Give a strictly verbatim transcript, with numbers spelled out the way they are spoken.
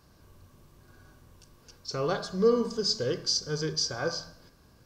So let's move the sticks, as it says,